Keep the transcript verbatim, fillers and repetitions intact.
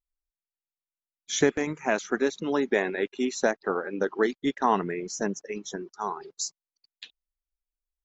Shipping has traditionally been a key sector in the Greek economy since ancient times.